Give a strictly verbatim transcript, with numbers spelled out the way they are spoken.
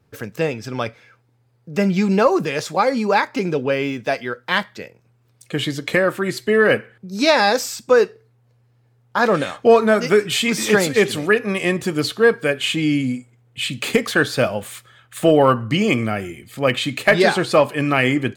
different things. And I'm like, then you know this. Why are you acting the way that you're acting? Because she's a carefree spirit. Yes, but I don't know. Well, no, the, it, she, it's, it's written into the script that she she kicks herself for being naive. Like, she catches yeah. herself in naivety